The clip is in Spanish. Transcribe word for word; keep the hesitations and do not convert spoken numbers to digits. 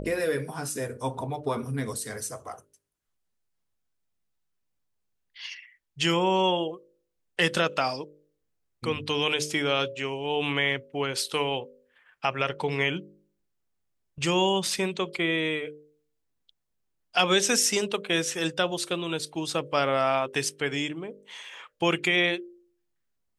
¿Qué debemos hacer o cómo podemos negociar esa parte? Yo he tratado, con Mm, toda honestidad, yo me he puesto a hablar con él. Yo siento que, a veces siento que es- él está buscando una excusa para despedirme, porque